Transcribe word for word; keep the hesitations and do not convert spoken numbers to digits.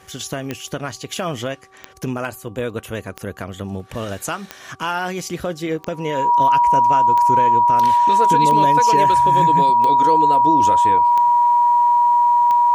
Przeczytałem już czternaście książek, w tym Malarstwo Białego Człowieka, które każdemu polecam. A jeśli chodzi pewnie o Akta dwa, do którego pan No zaczęliśmy w tym momencie... od tego nie bez powodu, bo ogromna burza się